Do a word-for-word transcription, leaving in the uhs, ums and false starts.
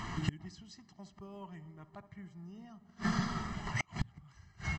Il y a eu des soucis de transport et il n'a pas pu venir.